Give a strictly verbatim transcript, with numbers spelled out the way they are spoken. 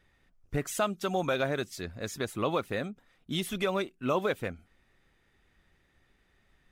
백삼 점 오 메가헤르츠 에스비에스 러브 에프엠, 이수경의 러브 에프엠.